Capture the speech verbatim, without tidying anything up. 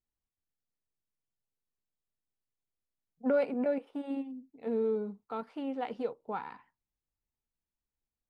đôi đôi khi ừ, có khi lại hiệu quả.